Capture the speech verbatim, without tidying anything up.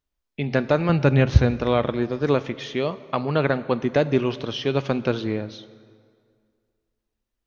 intentant mantenir-se entre la realitat i la ficció amb una gran quantitat d'il·lustració de fantasies.